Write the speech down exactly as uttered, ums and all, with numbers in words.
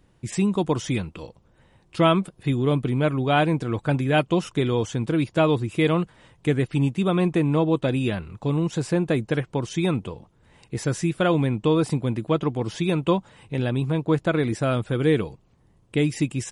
y cinco por ciento. Trump figuró en primer lugar entre los candidatos que los entrevistados dijeron que definitivamente no votarían, con un sesenta y tres por ciento. Esa cifra aumentó de cincuenta y cuatro por ciento en la misma encuesta realizada en febrero. Casey